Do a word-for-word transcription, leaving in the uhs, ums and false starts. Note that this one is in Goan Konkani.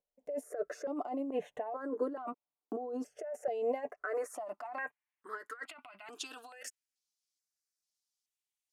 ते सक्षम आनी निश्ठावान गुलाम मुईझच्या सैन्यात आनी सरकारात म्हत्वाच्या पदांचेर वयर